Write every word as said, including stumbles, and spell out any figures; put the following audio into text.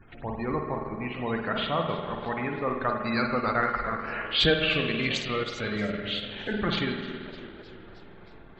Odio el oportunismo de Casado proponiendo al candidato naranja ser su ministro de Exteriores. El presidente